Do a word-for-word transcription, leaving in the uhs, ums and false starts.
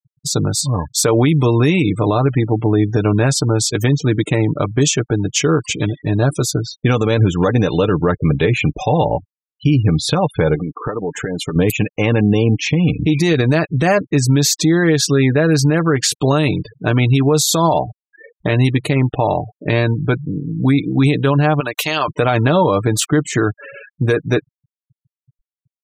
Onesimus. Oh. So we believe, a lot of people believe, that Onesimus eventually became a bishop in the church in, in Ephesus. You know, the man who's writing that letter of recommendation, Paul, he himself had an incredible transformation and a name change. He did, and that, that is mysteriously, that is never explained. I mean, he was Saul, and he became Paul. And but we we don't have an account that I know of in Scripture that, that